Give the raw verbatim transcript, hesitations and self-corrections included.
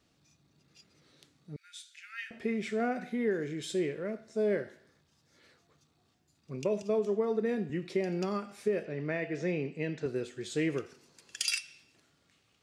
And this giant piece right here, as you see it right there, when both of those are welded in, you cannot fit a magazine into this receiver.